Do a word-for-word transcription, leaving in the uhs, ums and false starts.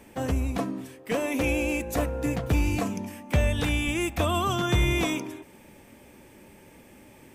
कहीं चटकी